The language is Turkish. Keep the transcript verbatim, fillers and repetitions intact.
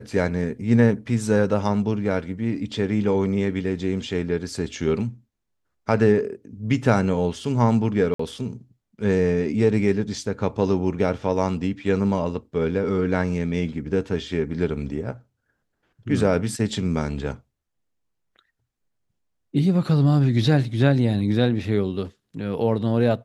Yani yine pizza ya da hamburger gibi içeriğiyle oynayabileceğim şeyleri seçiyorum. Hadi bir tane olsun, hamburger olsun. Ee, Yeri gelir işte kapalı burger falan deyip yanıma alıp böyle öğlen yemeği gibi de taşıyabilirim diye. Güzel bir Hmm. seçim bence. İyi bakalım abi, güzel güzel, yani güzel bir şey oldu. Ee, oradan oraya